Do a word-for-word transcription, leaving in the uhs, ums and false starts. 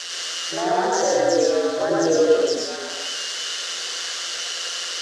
Now seven zero one zero eight.